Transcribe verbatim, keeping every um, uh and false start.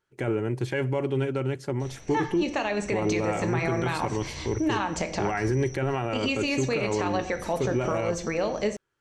اتكلم، انت شايف برضو نقدر نكسب ماتش بورتو You thought I was going to do this ولا in my ممكن own نخسر mouth. ماتش بورتو؟ Not on TikTok. وعايزين نتكلم The على easiest way to tell if your cultured pearl is real is